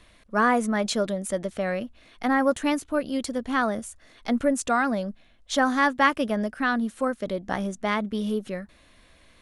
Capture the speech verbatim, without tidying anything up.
"Rise, my children," said the fairy, "and I will transport you to the palace, and Prince Darling shall have back again the crown he forfeited by his bad behavior."